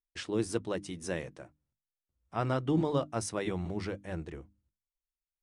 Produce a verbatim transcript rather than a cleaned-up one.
пришлось заплатить за это. Она думала о своем муже Эндрю.